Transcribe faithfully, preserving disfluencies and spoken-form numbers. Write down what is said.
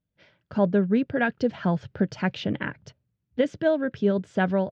called the Reproductive Health Protection Act. This bill repealed several